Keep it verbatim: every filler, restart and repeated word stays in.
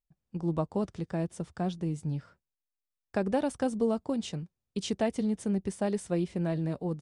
глубоко откликается в каждой из них. Когда рассказ был окончен, и читательницы написали свои финальные отзывы,